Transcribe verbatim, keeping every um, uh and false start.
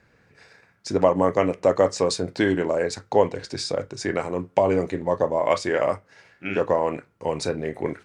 sitä varmaan kannattaa katsoa sen tyylilajinsa kontekstissa, että siinähän on paljonkin vakavaa asiaa, mm. joka on, on sen niin kuin